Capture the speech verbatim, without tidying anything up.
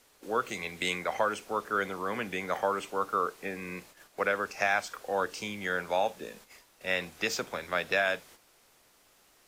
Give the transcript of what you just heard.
working and being the hardest worker in the room and being the hardest worker in whatever task or team you're involved in. And discipline. My dad